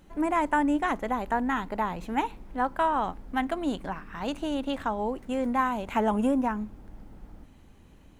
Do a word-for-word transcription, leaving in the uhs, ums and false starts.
ไม่ได้ตอนนี้ก็อาจจะได้ตอนหน้าก็ได้ใช่ไหมแล้วก็มันก็มีอีกหลายที่ที่เขายื่นได้ทันลองยื่นยัง